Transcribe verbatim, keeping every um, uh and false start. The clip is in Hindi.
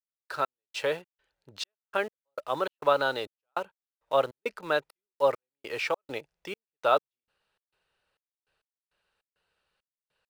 खान ने छह, जेफ हंट और अमर शबाना ने चार और निक मैथ्यू और रेमी एशॉर ने तीन खिताब